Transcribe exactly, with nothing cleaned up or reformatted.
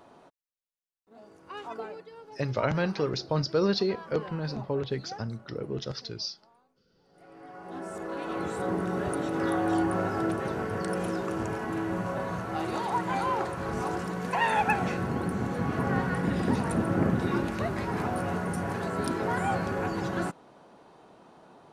Environmental responsibility, openness in politics, and global justice.